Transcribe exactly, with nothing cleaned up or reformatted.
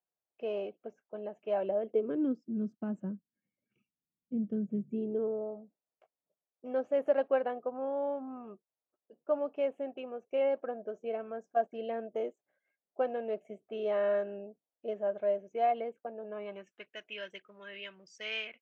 que, pues, con las que he hablado del tema nos nos pasa. Entonces, sí, no no sé, se recuerdan como, mm, como que sentimos que de pronto sí era más fácil antes, cuando no existían esas redes sociales, cuando no habían expectativas de cómo debíamos ser.